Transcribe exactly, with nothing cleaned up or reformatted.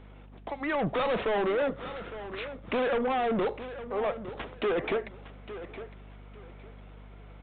Put me on gramophone here. Give it a wind up. Give it a kick.